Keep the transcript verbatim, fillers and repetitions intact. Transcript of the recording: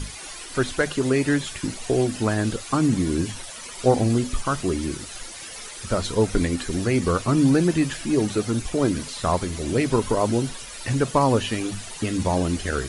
for speculators to hold land unused or only partly used, thus opening to labor unlimited fields of employment, solving the labor problem and abolishing involuntary